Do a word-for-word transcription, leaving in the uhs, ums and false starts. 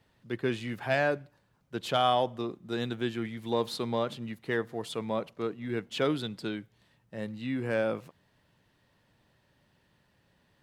because you've had the child, the, the individual you've loved so much and you've cared for so much, but you have chosen to, and you have